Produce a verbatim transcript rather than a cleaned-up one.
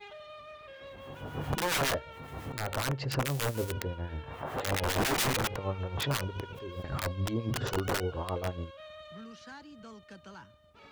நான் கான்சியஸாக குழந்தை பெற்றுக்கினேன், அடுத்த பன்னெண்டு நிமிஷம் வந்து பெற்றுக்கினேன் அப்படின்ட்டு சொல்கிற ஒரு ஆளா நீ? Glossari del català